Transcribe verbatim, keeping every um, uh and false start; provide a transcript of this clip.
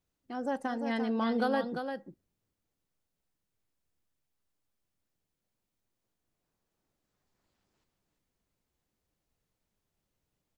Ya Ya zaten yani zaten yani mangala mangala